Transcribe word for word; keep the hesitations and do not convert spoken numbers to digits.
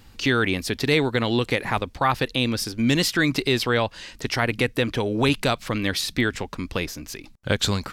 security. And so today we're going to look at how the prophet Amos is ministering to Israel to try to get them to wake up from their spiritual complacency. Excellent.